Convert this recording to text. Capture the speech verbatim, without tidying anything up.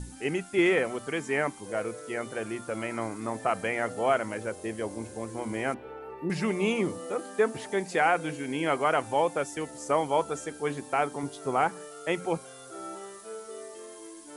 M T é outro exemplo, garoto que entra ali também não, não tá bem agora, mas já teve alguns bons momentos. O Juninho, tanto tempo escanteado, o Juninho agora volta a ser opção, volta a ser cogitado como titular. É importante